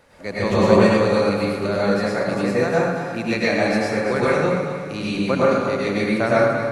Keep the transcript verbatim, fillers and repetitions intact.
Que todos puedan disfrutar de esa camiseta y tengan ese recuerdo y bueno, que me evitar